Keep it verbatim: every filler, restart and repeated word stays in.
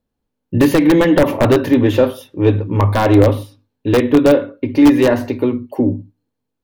Disagreement of other three bishops with Makarios led to the ecclesiastical coup.